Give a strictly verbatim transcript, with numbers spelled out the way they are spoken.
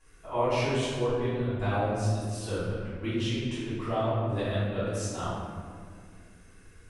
Archer scorpion balanced its serpent, reaching to the crown with the end of its snout.